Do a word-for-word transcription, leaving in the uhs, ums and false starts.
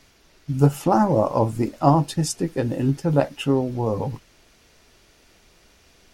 The flower of the artistic and intellectual world.